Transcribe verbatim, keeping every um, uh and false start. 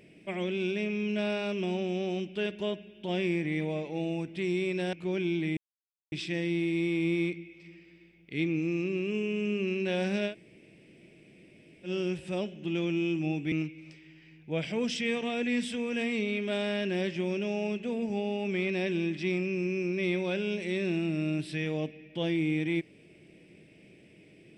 علمنا منطق الطير وأوتينا كل شيء إنها الفضل المبين وحشر لسليمان جنوده من الجن والإنس والطير